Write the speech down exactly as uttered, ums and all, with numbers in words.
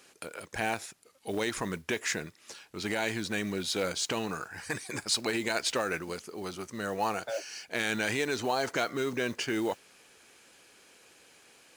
a path away from addiction. It was a guy whose name was uh, Stoner, and that's the way he got started with was with marijuana. And uh, he and his wife got moved into